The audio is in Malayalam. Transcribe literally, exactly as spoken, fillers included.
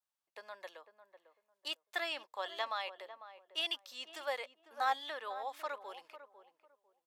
കിട്ടുന്നുണ്ടല്ലോ. ഇത്രയും കൊല്ലമായിട്ട് എനിക്ക് ഇതുവരെ നല്ലൊരു ഓഫർ പോലും കിട്ടും.